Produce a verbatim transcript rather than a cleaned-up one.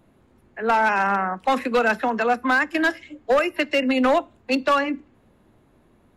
a configuração das máquinas. Hoje se terminou, então